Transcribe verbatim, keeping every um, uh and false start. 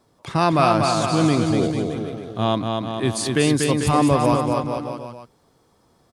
Palma, Palma swimming pool. Um, um, it's Spain's La Palma.